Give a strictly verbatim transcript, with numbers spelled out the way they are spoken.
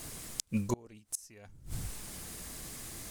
Gorizia